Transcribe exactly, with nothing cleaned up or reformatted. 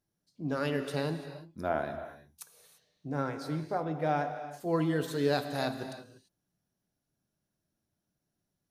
Nine or ten? Nine. Nine. So you probably got four years, so you have to have the